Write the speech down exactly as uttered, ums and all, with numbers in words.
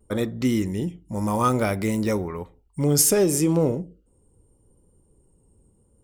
n'eddiini mu mawanga ag'enjawulo. Mu nsi ezimu